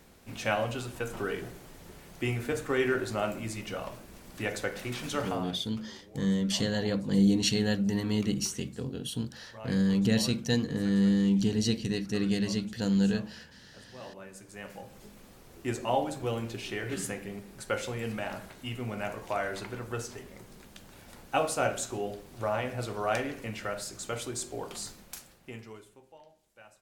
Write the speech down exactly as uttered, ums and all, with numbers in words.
Challenges of fifth grade. Being a fifth grader is not an easy job. The expectations are high. Oluyorsun. Ee, bir şeyler yapmaya, yeni şeyler denemeye de istekli oluyorsun. Ee, gerçekten e, gelecek hedefleri, gelecek planları. He is always willing to share his thinking, especially in math, even when that requires a bit of risk-taking. Outside of school, Ryan has a variety of interests, especially sports. He enjoys football.